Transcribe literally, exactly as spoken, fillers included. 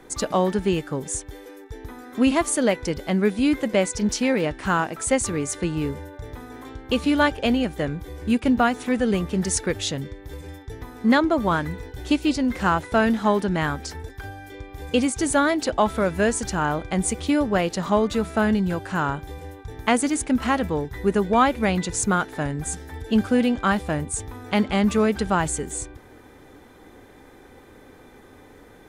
to older vehicles. We have selected and reviewed the best interior car accessories for you. If you like any of them, you can buy through the link in description. Number one. Kifuton Car Phone Holder Mount. It is designed to offer a versatile and secure way to hold your phone in your car, as it is compatible with a wide range of smartphones, including iPhones and Android devices.